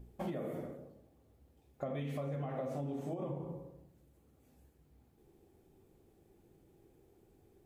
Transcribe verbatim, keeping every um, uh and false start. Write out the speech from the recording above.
Aqui, ó. Acabei de fazer a marcação do furo.